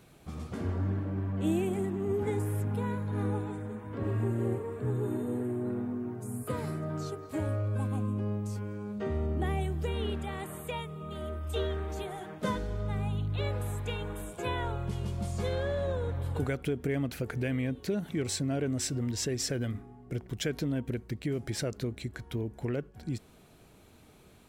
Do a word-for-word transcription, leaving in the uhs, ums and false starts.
In the sky, such a bright light. My radar sent me danger, but my instincts tell me to. Когато я приемат в академията, Йорсенар е на седемдесет и седем. Предпочетена е пред такива писателки като Колет и